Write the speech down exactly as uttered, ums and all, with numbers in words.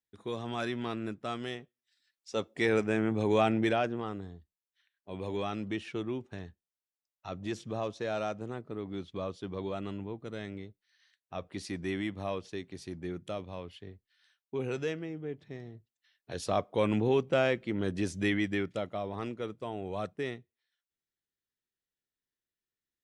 देखो हमारी मान्यता में सबके हृदय में भगवान विराजमान है और भगवान विश्व रूप है। आप जिस भाव से आराधना करोगे उस भाव से भगवान अनुभव कराएंगे। आप किसी देवी भाव से, किसी देवता भाव से, वो हृदय में ही बैठे हैं। ऐसा आपको अनुभव होता है कि मैं जिस देवी देवता का आह्वान करता हूँ वो आते हैं।